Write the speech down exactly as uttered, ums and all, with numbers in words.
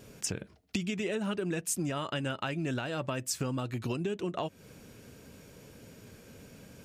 Die G D L hat im letzten Jahr eine eigene Leiharbeitsfirma gegründet und auch